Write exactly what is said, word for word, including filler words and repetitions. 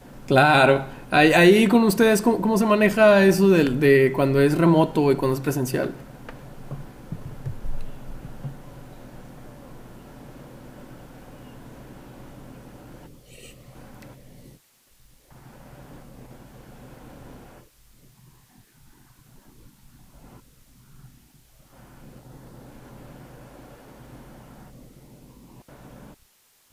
Claro. Ahí, ahí con ustedes, ¿cómo, cómo se maneja eso de, de cuando es remoto y cuando es presencial?